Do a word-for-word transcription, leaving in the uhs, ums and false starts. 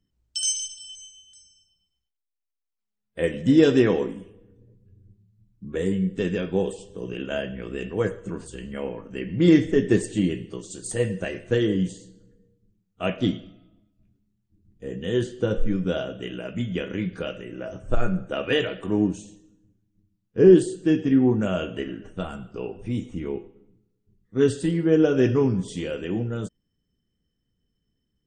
El día de hoy, veinte de agosto del año de nuestro Señor de mil setecientos sesenta y seis, aquí, en esta ciudad de la Villa Rica de la Santa Veracruz, este tribunal del Santo Oficio recibe la denuncia de una